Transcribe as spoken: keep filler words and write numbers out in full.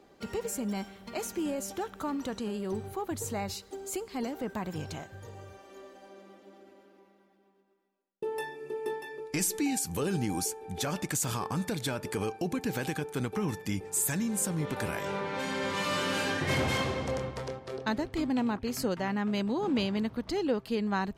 පිවිසන්න S B S dot කොම් dot ඒයු forward slash Sinhala web අඩවියට. S B S World News ජාතික සහ අන්තර්ජාතිකව ඔබට වැදගත් වන ප්‍රවෘත්ති සැනින් සමීප කරයි. අදත් එහෙමනම් අපි සෝදානම් වෙමු මේ වෙනකොට ලෝකයෙන් වාර්තා